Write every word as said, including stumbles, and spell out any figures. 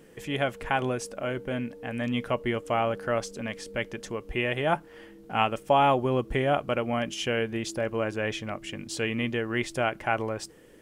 If you have Catalyst open and then you copy your file across and expect it to appear here, uh, the file will appear, but it won't show the stabilization option. So you need to restart Catalyst